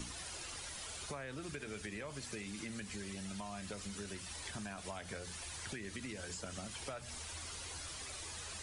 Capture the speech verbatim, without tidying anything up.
play a little bit of a video. Obviously, imagery in the mind doesn't really come out like a clear video so much, but